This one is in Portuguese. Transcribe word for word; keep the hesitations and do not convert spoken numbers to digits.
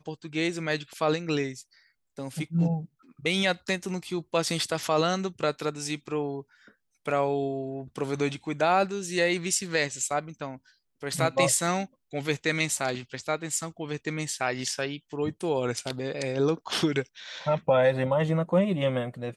português, o médico fala inglês. Então, fico Uhum. bem atento no que o paciente está falando para traduzir para o para o provedor de cuidados e aí vice-versa, sabe? Então, prestar Nossa, atenção, converter mensagem, prestar atenção, converter mensagem. Isso aí por oito horas, sabe? É, é loucura. rapaz, imagina a correria mesmo que deve